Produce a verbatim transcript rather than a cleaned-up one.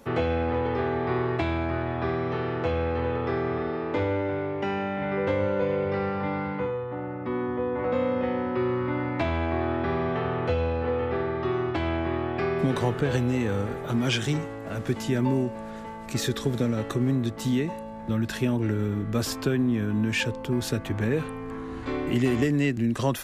Mon grand-père est né à Magerie, un petit hameau qui se trouve dans la commune de Tillé, dans le triangle Bastogne-Neufchâteau-Saint-Hubert. Il est l'aîné d'une grande